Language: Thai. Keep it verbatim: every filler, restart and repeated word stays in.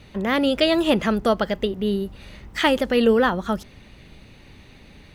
หน้านี้ก็ยังเห็นทำตัวปกติดีใครจะไปรู้ล่ะว่าเขา